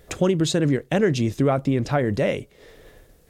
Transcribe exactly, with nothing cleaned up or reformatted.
twenty percent of your energy throughout the entire day.